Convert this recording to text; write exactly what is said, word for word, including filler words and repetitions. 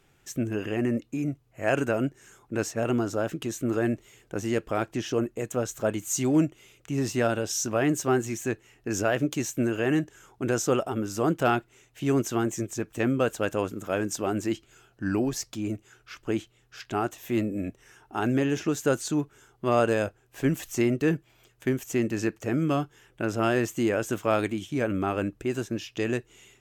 Rennen in Herdern und das Herdamer Seifenkistenrennen, das ist ja praktisch schon etwas Tradition. Dieses Jahr das zweiundzwanzigste Seifenkistenrennen und das soll am Sonntag, vierundzwanzigsten September zweitausenddreiundzwanzig, losgehen, sprich stattfinden. Anmeldeschluss dazu war der fünfzehnte September. Das heißt, die erste Frage, die ich hier an Maren Petersen stelle,